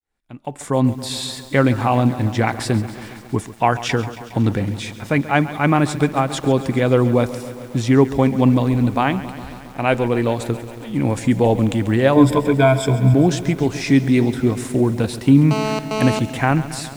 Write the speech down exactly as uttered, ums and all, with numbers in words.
And up front, Erling Haaland and Jackson with Archer on the bench. I think I'm, I managed to put that squad together with zero point one million in the bank, and I've already lost a, you know, a few bob on Gabriel and stuff like that. So most people should be able to afford this team, and if you can't,